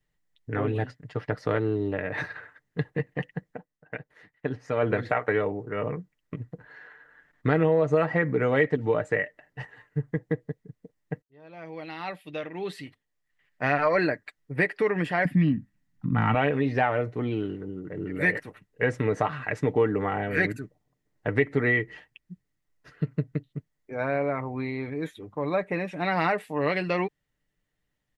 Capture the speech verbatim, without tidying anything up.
انا اقول قول. لك شوف لك سؤال. السؤال ده مش قول. عارف اجاوبه تمام. من هو صاحب رواية البؤساء؟ يا لهوي انا عارفه ده الروسي. هقول لك فيكتور مش عارف مين. ما أعرف- ماليش دعوة، لازم تقول ال... ال... فيكتور. اسم صح، اسمه كله معاه. فيكتور. فيكتور ايه؟ يا لهوي اسمه والله كان اسم انا عارفه الراجل ده روسي.